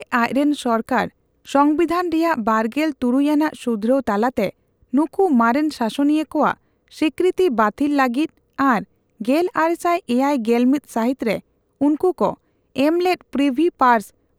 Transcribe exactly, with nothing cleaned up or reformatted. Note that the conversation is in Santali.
ᱟᱡᱨᱮᱱ ᱥᱚᱨᱠᱟᱨ ᱥᱚᱝᱵᱤᱫᱷᱟᱱ ᱨᱮᱭᱟᱜ ᱵᱟᱨᱜᱮᱞ ᱛᱩᱨᱩᱭ ᱟᱱᱟᱜ ᱥᱩᱫᱷᱨᱟᱹᱣ ᱛᱟᱞᱟᱛᱮ ᱱᱩᱠᱩ ᱢᱟᱨᱮᱱ ᱥᱟᱥᱚᱱᱤᱭᱟᱹ ᱠᱚᱣᱟᱜ ᱥᱤᱠᱨᱤᱛᱤ ᱵᱟᱹᱛᱷᱤᱞ ᱞᱟᱹᱜᱤᱫ ᱟᱨ ᱜᱮᱞᱟᱨᱮᱥᱟᱭ ᱮᱭᱟᱭ ᱜᱮᱞ ᱢᱤᱛ ᱥᱟᱹᱦᱤᱛ ᱨᱮ ᱩᱱᱠᱩ ᱠᱚ ᱮᱢᱞᱮᱫ ᱯᱨᱤᱵᱷᱤ ᱯᱟᱨᱥ